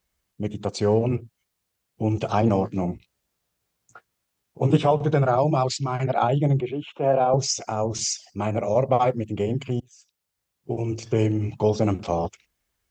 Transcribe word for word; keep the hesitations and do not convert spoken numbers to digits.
Meditation und Einordnung. Und ich halte den Raum aus meiner eigenen Geschichte heraus, aus meiner Arbeit mit den Game Keys und dem Goldenen Pfad.